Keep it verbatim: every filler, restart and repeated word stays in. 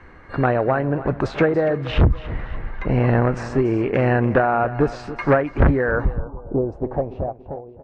my alignment with the straight edge. And let's see, and uh, this right here is the crankshaft pulley.